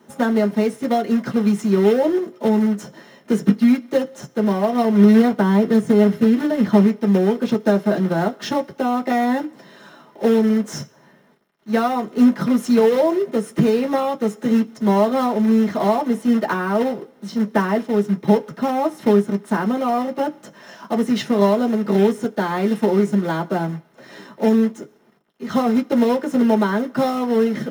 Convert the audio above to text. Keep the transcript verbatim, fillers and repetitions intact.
Nämlich am Festival Inklusion. Und das bedeutet der Mara und mir beiden sehr viel. Ich habe heute Morgen schon einen Workshop da geben. Und ja, Inklusion, das Thema, das treibt Mara und mich an. Wir sind auch, das ist ein Teil von unserem Podcast, von unserer Zusammenarbeit, aber es ist vor allem ein grosser Teil von unserem Leben. Und ich hatte heute Morgen so einen Moment gehabt, wo ich